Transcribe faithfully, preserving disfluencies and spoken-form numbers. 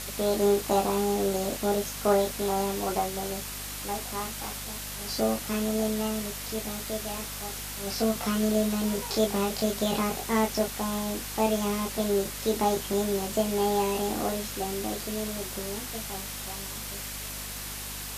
piring terang ini nulis koeknya yang modal-modal so finally मैं निक्की भाई के घर so finally मैं निक्की भाई के घर आ चुका हूँ पर यहाँ पे निक्की भाई कहीं नजर नहीं आ रहे और इस लंबे के लिए मैं धुआं के साथ